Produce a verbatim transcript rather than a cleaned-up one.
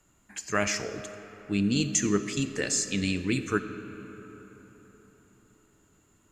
threshold. We need to repeat this in a reproducible